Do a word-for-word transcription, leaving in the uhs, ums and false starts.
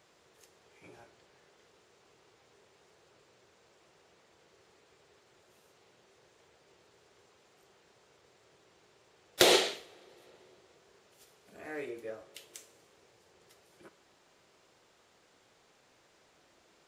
Ingat. There you go.